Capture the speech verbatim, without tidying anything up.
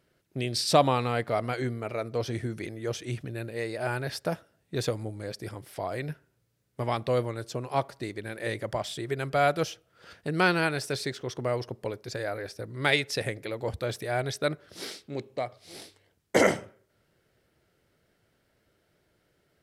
niin samaan aikaan mä ymmärrän tosi hyvin, jos ihminen ei äänestä, ja se on mun mielestä ihan fine. Mä vaan toivon, että se on aktiivinen eikä passiivinen päätös. Et mä en äänestä siksi, koska mä uskon poliittisen järjestelmän. Mä itse henkilökohtaisesti äänestän, mutta